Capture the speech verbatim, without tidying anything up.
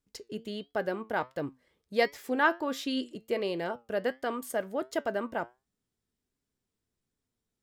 इति पदं प्राप्तम्, यत् फुनाकोशी इत्यनेन प्रदत्तं सर्वोच्चपदं प्राप्तम्।